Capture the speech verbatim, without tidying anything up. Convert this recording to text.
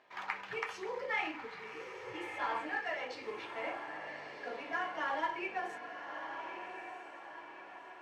ही चूक नाही तुझी, ही साजरं करायची गोष्ट आहे. कविता कालातीत असते.